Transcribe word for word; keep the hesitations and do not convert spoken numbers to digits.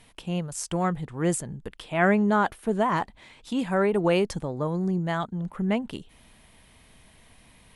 came a storm had risen, but caring not for that, he hurried away to the lonely mountain Kremenki.